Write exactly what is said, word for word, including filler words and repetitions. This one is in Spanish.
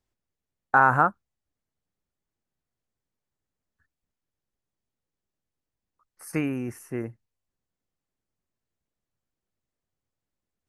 Ajá, sí, sí.